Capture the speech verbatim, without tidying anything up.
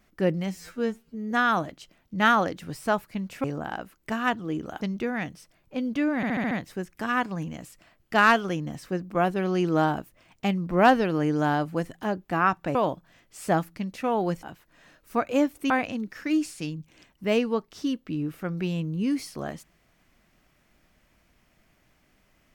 goodness with knowledge, knowledge with self-control, love, godly love, endurance, endurance with godliness, godliness with brotherly love, and brotherly love with agape, self-control with love. For if they are increasing, they will keep you from being useless